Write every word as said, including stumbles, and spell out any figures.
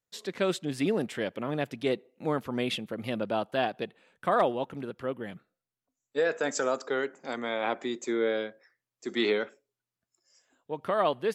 to coast New Zealand trip, and I'm going to have to get more information from him about that. But Carl, welcome to the program. Yeah, thanks a lot, Kurt. I'm uh, happy to uh, to be here. Well, Carl, this